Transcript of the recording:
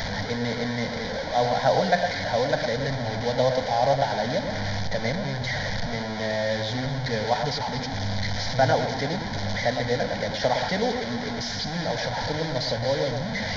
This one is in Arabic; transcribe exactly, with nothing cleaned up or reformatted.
ان ان او هقول لك هقول لك لان الموضوع دوت اتعرض عليا تمام من زوج واحده صاحبتي، فانا قلت له خلي بالك، يعني شرحت له السكيم او شرحت له النصبايه دي